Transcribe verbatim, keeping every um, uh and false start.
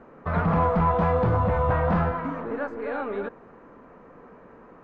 Y verás que a mí